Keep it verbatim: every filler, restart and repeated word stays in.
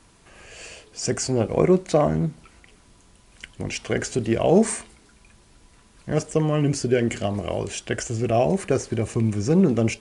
sechshundert Euro zahlen. Dann streckst du die auf. Erst einmal nimmst du dir ein Gramm raus, steckst es wieder auf, dass wieder fünf sind und dann